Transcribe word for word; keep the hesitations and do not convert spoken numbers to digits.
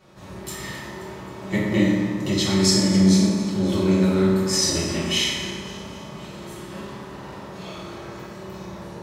Hep bir geçerli sebebimizin olduğuna inanarak sizi beklemiş.